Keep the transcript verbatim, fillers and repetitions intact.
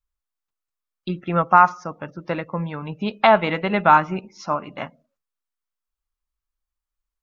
Il primo passo per tutte le community è avere delle basi solide.